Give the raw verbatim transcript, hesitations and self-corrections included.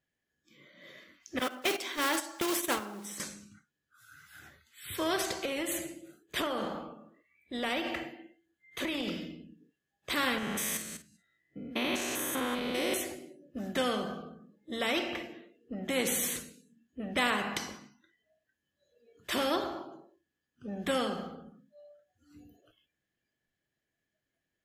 Now it has two sounds. First is th, like three, thanks. Next sound is the, like this, that. Th, the.